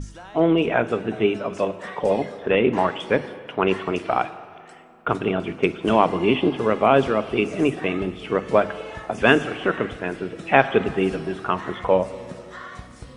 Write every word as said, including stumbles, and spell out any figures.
only as of the date of the call today, March sixth, twenty twenty-five. The company undertakes no obligation to revise or update any statements to reflect events or circumstances after the date of this conference call